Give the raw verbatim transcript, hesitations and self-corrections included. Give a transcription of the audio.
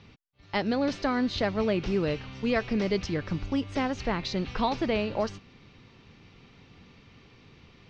At Miller Starnes Chevrolet Buick, we are committed to your complete satisfaction. Call today or